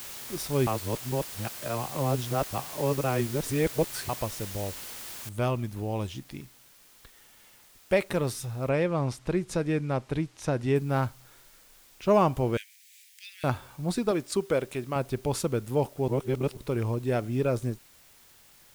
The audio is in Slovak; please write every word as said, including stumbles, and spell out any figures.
Svoja zhodnotňa Lažnata odraj verzie pod zápase bol veľmi dôležitý. Packers Ravens tridsaťjeden tridsaťjeden. Čo vám poviem? Musí to byť super, keď máte po sebe dvoch quarterbackov, ktorí hodia výrazne